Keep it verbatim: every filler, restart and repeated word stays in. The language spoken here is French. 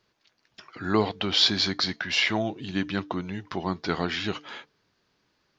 Lors de ses exécutions, il est bien connu pour interagir